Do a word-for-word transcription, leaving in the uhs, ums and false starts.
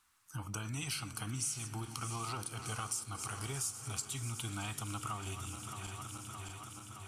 В дальнейшем комиссия будет продолжать опираться на прогресс, достигнутый на этом направлении.